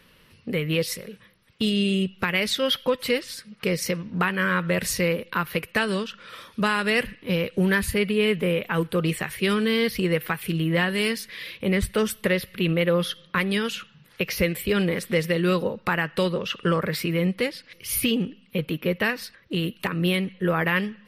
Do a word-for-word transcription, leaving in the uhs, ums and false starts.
de diésel. Y para esos coches que se van a verse afectados va a haber eh, una serie de autorizaciones y de facilidades en estos tres primeros años, exenciones, desde luego, para todos los residentes, sin etiquetas, y también lo harán